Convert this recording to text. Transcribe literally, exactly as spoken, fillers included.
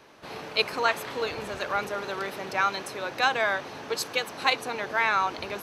it collects pollutants as it runs over the roof and down into a gutter, which gets piped underground and goes